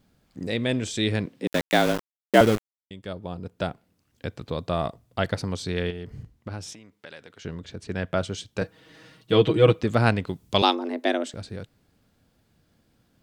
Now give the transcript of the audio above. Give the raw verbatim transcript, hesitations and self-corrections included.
ei mennyt siihen itse käytön, käytön niinkään, vaan että, että tuota, aika semmoisia vähän simppeleitä kysymyksiä, että siinä ei päässyt sitten, joutu, jouduttiin vähän niin kuin palaamaan niihin perusasioihin.